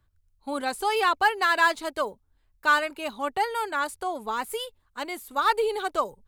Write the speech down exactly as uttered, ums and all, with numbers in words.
હું રસોઈયા પર નારાજ હતો કારણ કે હોટલનો નાસ્તો વાસી અને સ્વાદહીન હતો.